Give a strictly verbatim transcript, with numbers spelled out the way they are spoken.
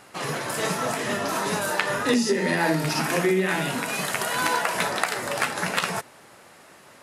insieme al Ciao Viviani.